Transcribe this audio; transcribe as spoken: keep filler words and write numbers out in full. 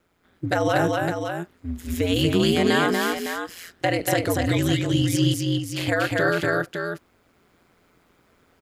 Bella, Bella vaguely enough, enough that it's like, it's like a really, really easy character. character.